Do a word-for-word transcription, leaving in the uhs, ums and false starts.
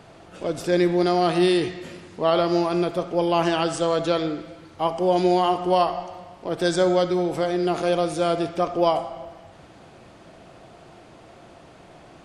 واجتنبوا نواهيه، واعلموا أن تقوى الله عز وجل أقوم وأقوى، وتزودوا فإن خير الزاد التقوى.